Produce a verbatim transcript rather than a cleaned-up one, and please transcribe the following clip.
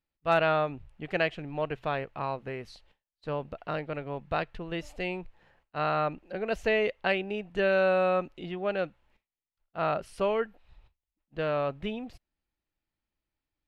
but um, you can actually modify all this. So I'm gonna go back to listing. Um, I'm gonna say I need the, uh, you wanna uh, sort the themes.